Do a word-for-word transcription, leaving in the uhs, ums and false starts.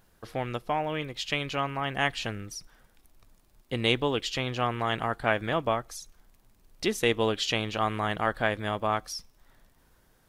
Perform the following Exchange Online actions. Enable Exchange Online Archive Mailbox. Disable Exchange Online Archive Mailbox.